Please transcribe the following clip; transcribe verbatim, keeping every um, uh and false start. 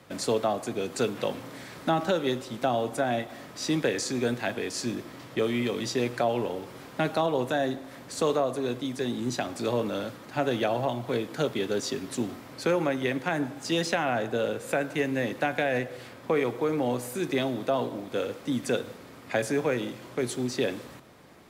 感受到这个震动。那特别提到在新北市跟台北市，由于有一些高楼，那高楼在受到这个地震影响之后呢，它的摇晃会特别的显著，所以我们研判接下来的三天内，大概会有规模四点五到五的地震，还是会会出现。